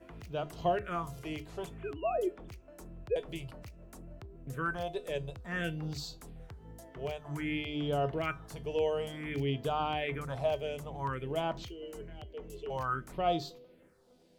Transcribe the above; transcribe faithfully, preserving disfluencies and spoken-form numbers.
that part of the Christian life that begins converted and ends when we are brought to glory, we die, go to heaven, or the rapture happens, or Christ